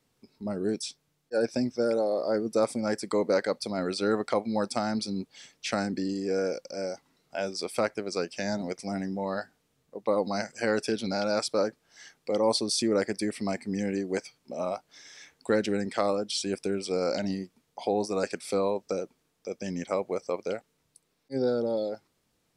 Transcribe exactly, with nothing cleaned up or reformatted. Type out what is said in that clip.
my roots. I think that uh, I would definitely like to go back up to my reserve a couple more times and try and be uh, uh, as effective as I can with learning more about my heritage in that aspect, but also see what I could do for my community with uh, graduating college, see if there's uh, any holes that I could fill that, that they need help with up there. That uh,